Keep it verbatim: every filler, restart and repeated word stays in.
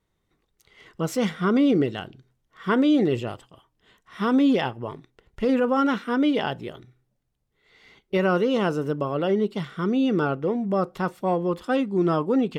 واسه همه ملل، همه نژادها، همه اقوام، پیروان همه ادیان. اراده حضرت بحاءالله اینه که همه مردم با تفاوت‌های گوناگونی که